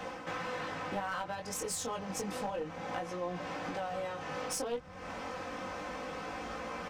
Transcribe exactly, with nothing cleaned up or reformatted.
Ja, aber das ist schon sinnvoll. Also daher soll